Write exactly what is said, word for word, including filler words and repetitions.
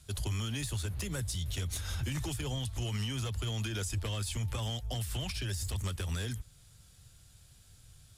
être menée sur cette thématique. Une conférence pour mieux appréhender la séparation parents-enfants chez l'assistante maternelle.